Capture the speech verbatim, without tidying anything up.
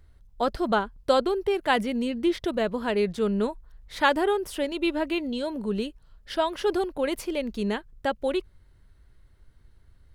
অথবা তদন্তের কাজে নির্দিষ্ট ব্যবহারের জন্য সাধারণ শ্রেণীবিভাগের নিয়মগুলি সংশোধন করেছিলেন কিনা তা পরীক্ষা করতে পারেন।